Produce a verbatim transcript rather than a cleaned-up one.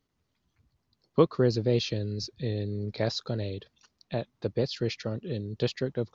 Book reservations in Gasconade at the best restaurant in District of